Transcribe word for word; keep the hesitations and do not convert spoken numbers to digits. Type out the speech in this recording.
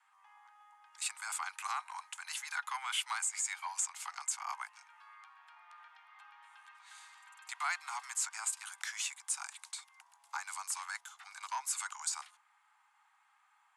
Ich entwerfe einen Plan und wenn ich wiederkomme, schmeiße ich sie raus und fange an zu arbeiten. Die beiden haben mir zuerst ihre Küche gezeigt. Eine Wand soll weg, um den Raum zu vergrößern.